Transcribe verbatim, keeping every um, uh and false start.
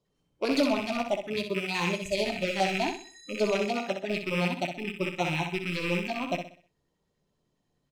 கொஞ்சம் மொத்தமாக கட் பண்ணி கொடுங்க. அன்றைக்கி செய்கிற ப்ரெட்டாக இருந்தால் கொஞ்சம் மொத்தமாக கட் பண்ணி கொடுங்க, கட் பண்ணி கொடுப்பாங்க. அப்படி கொஞ்சம் மொத்தமாக கட்